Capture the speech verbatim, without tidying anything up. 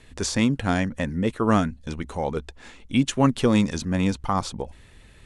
at the same time and make a run, as we called it, each one killing as many as possible.